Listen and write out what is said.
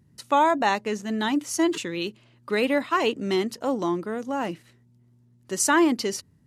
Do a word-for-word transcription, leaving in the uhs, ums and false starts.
As far back as the ninth century, greater height meant a longer life. The scientists